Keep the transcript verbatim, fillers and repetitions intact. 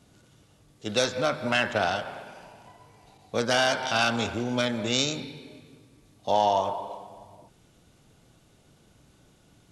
It does not matter whether I am a human being or